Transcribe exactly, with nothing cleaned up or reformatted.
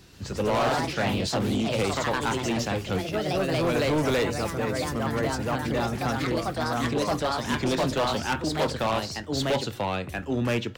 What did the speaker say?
to the lives and training of some of the U K's top athletes and coaches. All the latest updates from races up and down the country. You can listen to us on Apple Podcasts and all major